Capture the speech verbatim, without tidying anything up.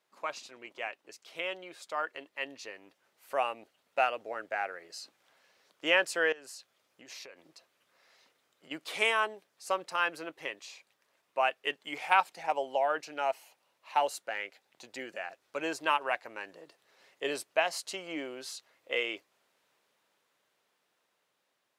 question we get is, can you start an engine from Battle-Born batteries? The answer is, you shouldn't. You can sometimes in a pinch, but it, you have to have a large enough house bank to do that, but it is not recommended. It is best to use a